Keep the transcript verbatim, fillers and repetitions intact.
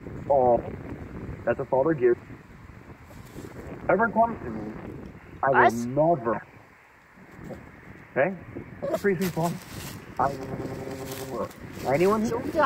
Oh, that's a folder gear. Ever comes to me, I will Us? never. Okay? That's a pretty sweet song. I will. Anyone who